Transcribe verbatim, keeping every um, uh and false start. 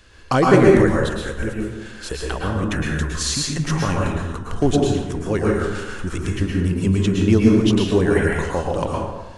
I beg your pardon, Mister Redmond, said Allen, returning to his seat and trying to compose the lawyer through the intervening image of Amelia which the lawyer had called up.